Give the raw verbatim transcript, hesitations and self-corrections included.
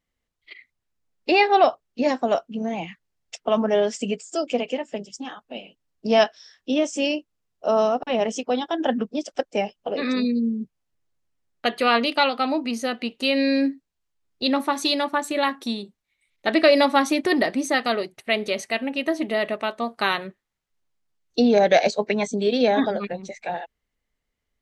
Iya kalau ya kalau gimana ya? Kalau modal segitu tuh kira-kira franchise-nya apa ya? Ya iya sih. Eh, apa ya risikonya kan redupnya cepet ya kalau itu. Mm-mm. Kecuali kalau kamu bisa bikin inovasi-inovasi lagi. Tapi kalau inovasi itu nggak bisa kalau franchise karena kita sudah ada patokan. Iya ada S O P-nya sendiri ya kalau Mm-mm. franchise kan.